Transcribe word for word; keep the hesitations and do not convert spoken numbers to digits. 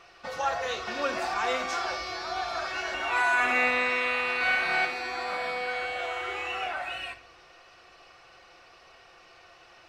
Foarte mulți aici.